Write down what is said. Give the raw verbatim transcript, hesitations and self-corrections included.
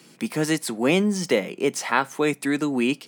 Because it's Wednesday. It's halfway through the week,